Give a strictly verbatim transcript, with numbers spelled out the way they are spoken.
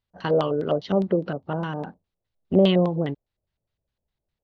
ค่ะ เรา เราชอบดูแบบว่า แนวเหมือน